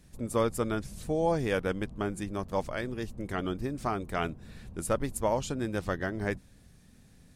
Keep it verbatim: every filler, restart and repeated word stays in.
soll, sondern vorher, damit man sich noch darauf einrichten kann und hinfahren kann. Das habe ich zwar auch schon in der Vergangenheit